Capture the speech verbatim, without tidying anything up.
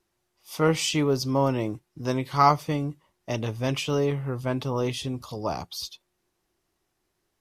First she was moaning, then coughing, and eventually her ventilation collapsed.